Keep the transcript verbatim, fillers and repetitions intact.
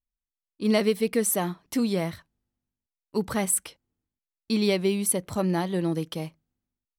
Il n'avait fait que ça, tout hier. Ou presque. Il y avait eu cette promenade le long des quais.